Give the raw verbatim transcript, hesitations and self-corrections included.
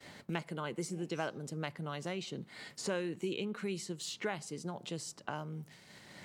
mechani- this is the development of mechanization. So the increase of stress is not just um,